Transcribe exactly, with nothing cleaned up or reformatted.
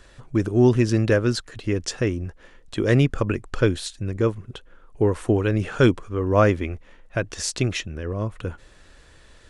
with all his endeavours could he attain to any public post in the government, or afford any hope of arriving at distinction thereafter.